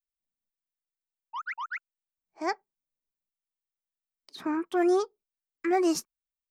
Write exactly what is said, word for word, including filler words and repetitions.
え？ほんとに？無理し